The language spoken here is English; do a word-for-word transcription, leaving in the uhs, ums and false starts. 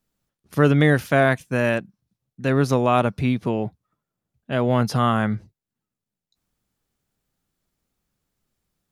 for the mere fact that there was a lot of people at one time